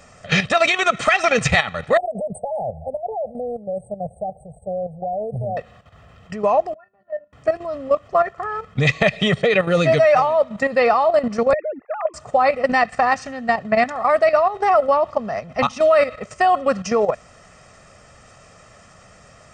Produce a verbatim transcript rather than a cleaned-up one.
Till like even the president's hammered. We're having a good time. And I don't mean this in a sexist sort of way, but do all the women in Finland look like her? You made a really do good they point. All, do they all enjoy themselves quite in that fashion, in that manner? Are they all that welcoming and joy, uh, filled with joy?